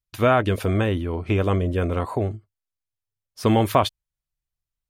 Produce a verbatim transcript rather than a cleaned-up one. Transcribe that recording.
vägen för mig och hela min generation. Som om fars